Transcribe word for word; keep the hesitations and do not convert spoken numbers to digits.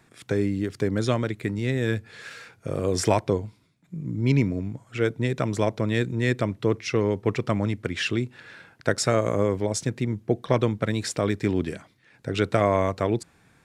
v tej, v tej Mezoamerike nie je zlato minimum, že nie je tam zlato, nie, nie je tam to, čo, po čo tam oni prišli, tak sa vlastne tým pokladom pre nich stali tí ľudia. Takže tá, tá ľudská